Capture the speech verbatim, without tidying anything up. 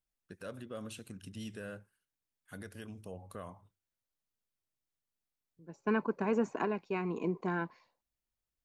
بتقابلي بقى مشاكل جديدة، حاجات غير متوقعة. بس انا كنت عايزة اسألك، يعني انت